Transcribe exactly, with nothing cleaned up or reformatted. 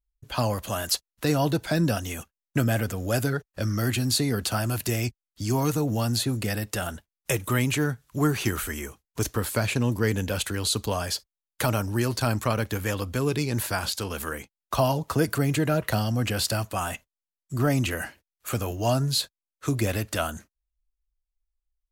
Power plants, they all depend on you. No matter the weather, emergency, or time of day, you're the ones who get it done. At Grainger, we're here for you with professional-grade industrial supplies. Count on real-time product availability and fast delivery. Call, click Grainger dot com, or just stop by. Grainger, for the ones who get it done.